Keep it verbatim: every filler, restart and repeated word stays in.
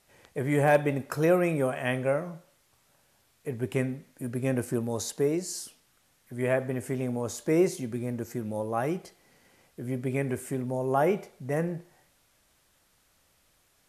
If you have been clearing your anger, it begin, you begin to feel more space. If you have been feeling more space, you begin to feel more light. If you begin to feel more light, then